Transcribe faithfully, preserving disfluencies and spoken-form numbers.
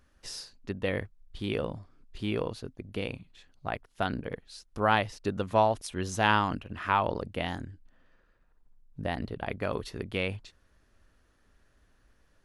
did their peal peals at the gate like thunders. Thrice did the vaults resound and howl again. Then did I go to the gate.